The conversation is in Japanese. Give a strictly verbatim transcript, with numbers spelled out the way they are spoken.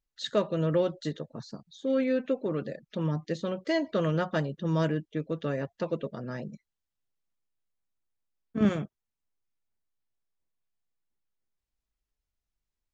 近くのロッジとかさ、そういうところで泊まって、そのテントの中に泊まるっていうことはやったことがないね。うん。